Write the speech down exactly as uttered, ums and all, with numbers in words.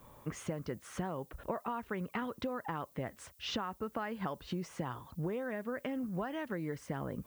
scented soap, or offering outdoor outfits, Shopify helps you sell. Wherever and whatever you're selling,